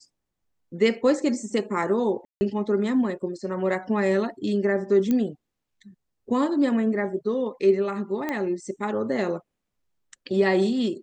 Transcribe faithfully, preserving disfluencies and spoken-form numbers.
Depois que ele se separou, ele encontrou minha mãe, começou a namorar com ela e engravidou de mim. Quando minha mãe engravidou, ele largou ela, ele se separou dela. E aí,